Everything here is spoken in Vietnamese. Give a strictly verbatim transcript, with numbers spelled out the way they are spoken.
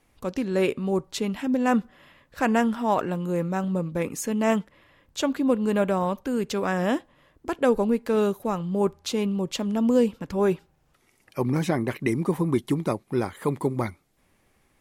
có tỷ lệ một trên hai mươi lăm, khả năng họ là người mang mầm bệnh sơ nang, trong khi một người nào đó từ châu Á bắt đầu có nguy cơ khoảng một trên một trăm năm mươi mà thôi. Ông nói rằng đặc điểm của phân biệt chủng tộc là không công bằng.